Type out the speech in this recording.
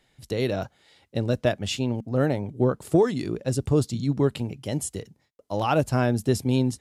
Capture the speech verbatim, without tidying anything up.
data and let that machine learning work for you as opposed to you working against it. A lot of times this means